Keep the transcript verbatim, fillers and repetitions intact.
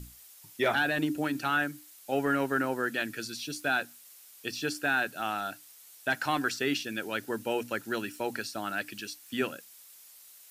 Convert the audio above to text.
yeah. at any point in time over and over and over again. Cause it's just that, it's just that, uh, that conversation that like we're both like really focused on. I could just feel it.